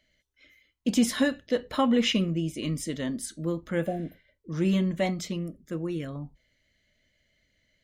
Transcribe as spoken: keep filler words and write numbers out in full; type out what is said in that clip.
It is hoped that publishing these incidents will prevent reinventing the wheel.